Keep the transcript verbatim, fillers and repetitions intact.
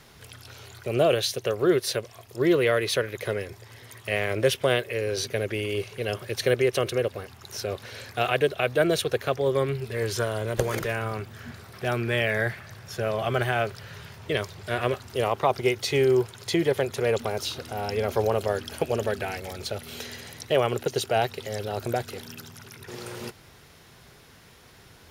you'll notice that the roots have really already started to come in. And this plant is going to be, you know, it's going to be its own tomato plant. So uh, I did, I've done this with a couple of them. There's uh, another one down, down there. So I'm going to have, you know, uh, I'm, you know, I'll propagate two, two different tomato plants, uh, you know, from one of our, one of our dying ones. So anyway, I'm going to put this back and I'll come back to you.